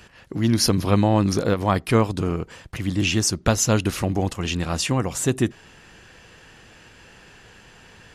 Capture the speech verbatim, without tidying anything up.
Oui, nous sommes vraiment, nous avons à cœur de privilégier ce passage de flambeau entre les générations. Alors, c'était